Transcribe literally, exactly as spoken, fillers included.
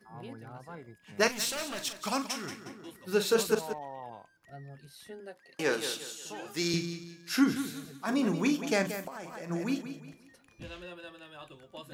あ、もうやばいですね。That is so much contrary to the system. あの一瞬だけ。Yes, the truth. I mean, we can fight and we.